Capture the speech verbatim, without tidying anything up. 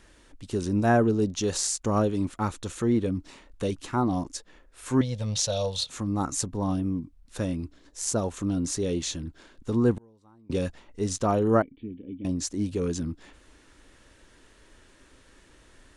because in their religious striving after freedom, they cannot free themselves from that sublime thing, self-renunciation. The liberal's anger is directed against egoism.